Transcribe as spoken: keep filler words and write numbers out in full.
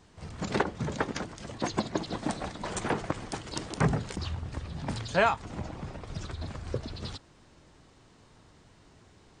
谁呀？